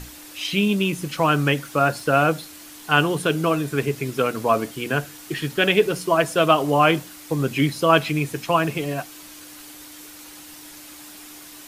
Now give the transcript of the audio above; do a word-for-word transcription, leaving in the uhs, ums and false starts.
she needs to try and make first serves and also not into the hitting zone of Rybakina. If she's going to hit the slice serve out wide from the juice side, she needs to try and hit it